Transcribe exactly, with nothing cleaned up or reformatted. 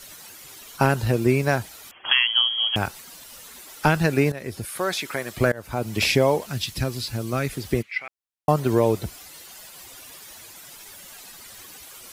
Angelina. Uh, Angelina is the first Ukrainian player I've had on the show, and she tells us how life has been on the road.